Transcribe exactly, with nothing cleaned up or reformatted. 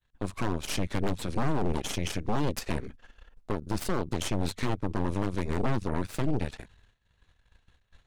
Of course, she could not have known that she should meet him, but the thought that she was capable of loving another offended him.